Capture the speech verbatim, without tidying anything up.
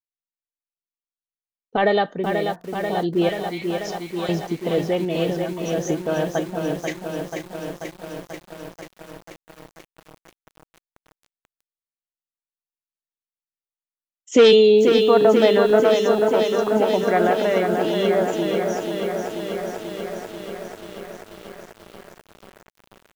Para la Para la primera, para primera, el día para la primera, al día veintitrés de enero, una cosa así, todavía falta mucho. Sí, y por lo menos nosotros como comprar las reventidas y eso.